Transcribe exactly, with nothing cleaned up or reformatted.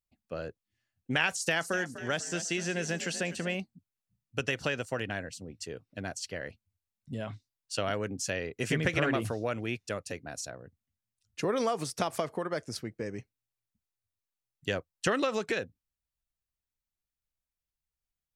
But Matt Stafford, Stafford rest of the season is interesting to me, but they play the 49ers in week two, and that's scary. Yeah. So I wouldn't say, if Give you're picking Purdy. him up for one week, don't take Matt Stafford. Jordan Love was top five quarterback this week, baby. Yep. Jordan Love looked good.